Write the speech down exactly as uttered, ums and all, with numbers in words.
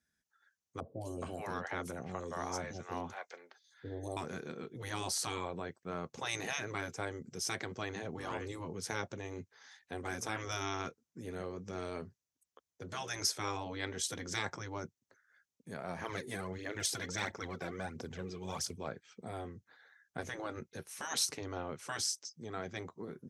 Before it Before happened happened in front of our eyes and all happened. Uh, uh, we all saw like the plane hit, and by the time the second plane hit, we all Right. knew what was happening. And by the time the you know the the buildings fell, we understood exactly what uh, how many you know we understood exactly what that meant in terms of loss of life. Um, I think when it first came out, first you know I think w-